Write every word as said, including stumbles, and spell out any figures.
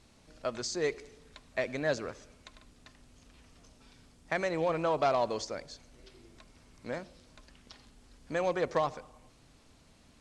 of the sick at Gennesareth. How many want to know about all those things? Yeah? How many want to be a prophet?